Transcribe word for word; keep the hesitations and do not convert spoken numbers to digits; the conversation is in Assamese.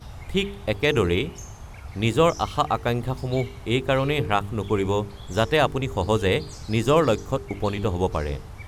ঠিক একেদৰেই, নিজৰ আশা-আকাংক্ষাসমূহ এই কাৰণেই হ্ৰাস নকৰিব যাতে আপুনি সহজে নিজৰ লক্ষ্যত উপনীত হ'ব পাৰে।